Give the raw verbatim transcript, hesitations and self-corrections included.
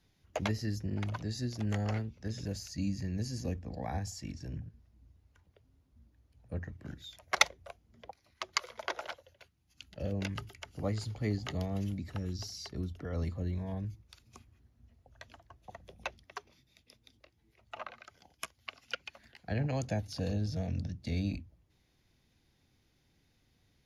This is, this is not, this is a season. This is like the last season. Drippers. Um, the license plate is gone because it was barely holding on. I don't know what that says, um, the date.